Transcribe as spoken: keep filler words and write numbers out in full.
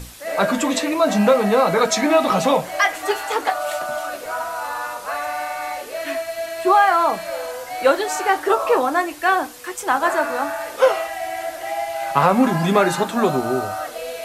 아 그쪽이 책임만 진다면야 내가 지금이라도 가서. 아 저, 잠깐. 좋아요. 여준 씨가 그렇게 원하니까 같이 나가자고요. 아무리 우리 말이 서툴러도